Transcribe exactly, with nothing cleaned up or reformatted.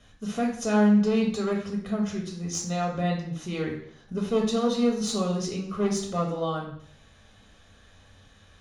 The facts are indeed directly contrary to this now abandoned theory. The fertility of the soil is increased by the lime.